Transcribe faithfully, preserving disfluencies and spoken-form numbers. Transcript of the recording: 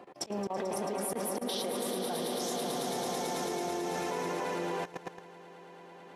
models of existing ships and boats.